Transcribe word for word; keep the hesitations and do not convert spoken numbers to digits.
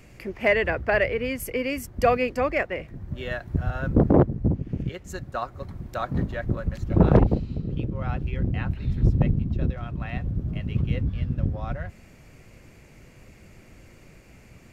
competitor, but it is it is dog eat dog out there. Yeah, um, it's a Doctor Jekyll and Mister Hyde. People out here, athletes respect each other on land, and they get in the water.